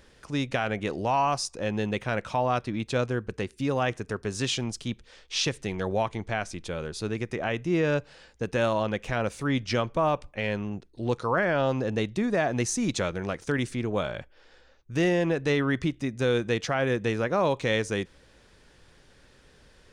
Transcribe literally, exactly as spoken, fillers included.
kind of get lost, and then they kind of call out to each other, but they feel like that their positions keep shifting. They're walking past each other. So they get the idea that they'll, on the count of three, jump up and look around, and they do that, and they see each other like thirty feet away. Then they repeat the, the they try to, they're like, oh, okay. So they